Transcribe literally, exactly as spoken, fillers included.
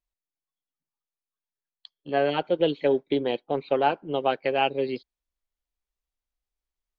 La data del seu primer consolat no va quedar registrada.